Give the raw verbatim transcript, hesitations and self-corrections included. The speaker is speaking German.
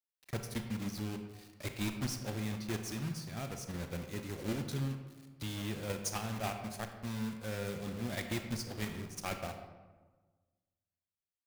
Typen, die so ergebnisorientiert sind, ja, das sind ja dann eher die roten, die äh, Zahlen, Daten, Fakten äh, und nur ergebnisorientiert Zahlen, Daten.